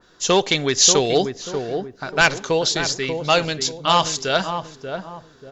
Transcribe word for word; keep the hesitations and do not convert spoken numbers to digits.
talking with Saul. Uh, that, of course, is the moment after